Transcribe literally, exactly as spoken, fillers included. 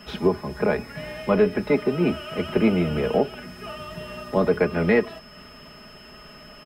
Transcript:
hoof van kry. Maar dit beteken nie ek tree nie meer op, want ek het nou net